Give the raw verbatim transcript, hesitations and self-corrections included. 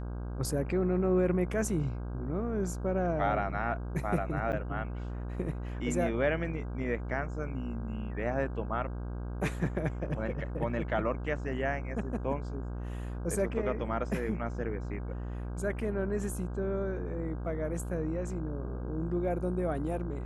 O sea que uno no duerme casi, ¿no? Es para... Para nada, para nada, hermano. O Y ni sea, duerme, ni, ni descansa, ni, ni deja de tomar. Con el, ca- con el calor que hace allá en ese entonces, o sea eso toca que, tomarse una cervecita. o sea que no necesito eh, pagar estadía, sino un lugar donde bañarme.